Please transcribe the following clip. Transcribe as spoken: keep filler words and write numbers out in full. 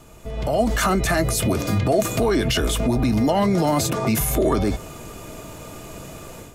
All contacts with both Voyagers will be long lost before they